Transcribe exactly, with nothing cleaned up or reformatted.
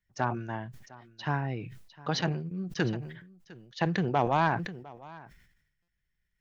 จำนะ ใช่ ก็ฉันถึง ฉันถึงแบบว่า